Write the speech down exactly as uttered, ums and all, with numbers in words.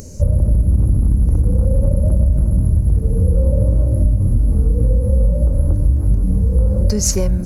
Deuxième